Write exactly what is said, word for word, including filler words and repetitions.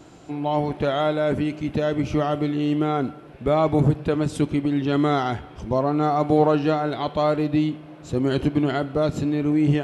الله تعالى في كتاب شعب الإيمان باب في التمسك بالجماعة. أخبرنا أبو رجاء العطاردي سمعت ابن عباس يرويه